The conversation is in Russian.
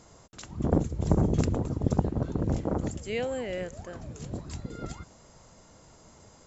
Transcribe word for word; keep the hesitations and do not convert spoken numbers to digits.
сделай это